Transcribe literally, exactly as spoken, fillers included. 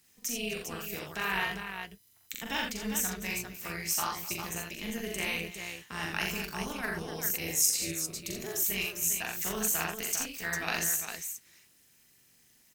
or feel bad about doing something for yourself, because at the end of the day, um, I think all of our goals is to do those things that fill us up, that take care of us,